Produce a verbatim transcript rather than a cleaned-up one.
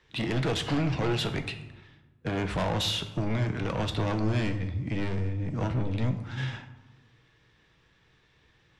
de ældre skulle holde sig væk øh, fra os unge, eller os, der var ude i, i, i offentlige liv.